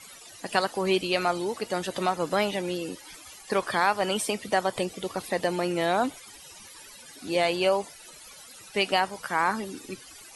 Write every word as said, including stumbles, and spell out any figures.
aquela correria maluca, então já tomava banho, já me trocava, nem sempre dava tempo do café da manhã. E aí eu pegava o carro e